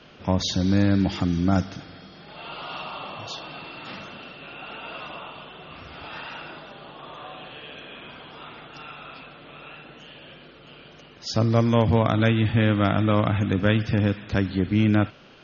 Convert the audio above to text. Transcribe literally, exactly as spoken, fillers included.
قاسم محمد صلی الله علیه و علی اهل بیته الطیبین